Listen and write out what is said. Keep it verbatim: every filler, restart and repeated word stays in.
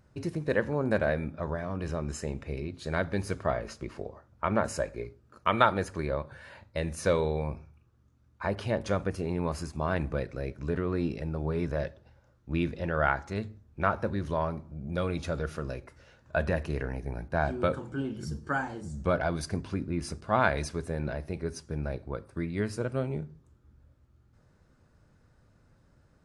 need to think that everyone that I'm around is on the same page, and I've been surprised before. I'm not psychic. I'm not Miss Cleo, and so I can't jump into anyone else's mind, but like literally in the way that we've interacted, not that we've long known each other for like a decade or anything like that, you were but completely surprised. But I was completely surprised within, I think it's been like what, three years that I've known you?